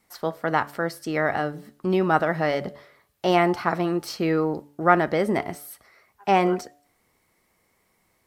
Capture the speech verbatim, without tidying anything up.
for that first year of new motherhood and having to run a business. And